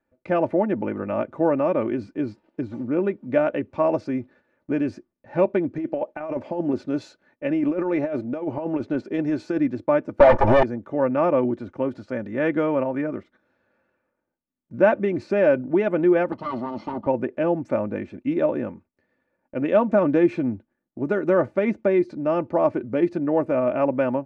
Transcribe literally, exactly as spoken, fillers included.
California, believe it or not, Coronado is is is really got a policy that is helping people out of homelessness, and he literally has no homelessness in his city, despite the fact that he is in Coronado, which is close to San Diego and all the others. That being said, we have a new advertiser on the show called the Elm Foundation, E L M. And the Elm Foundation, well, they're, they're a faith-based nonprofit based in North uh, Alabama.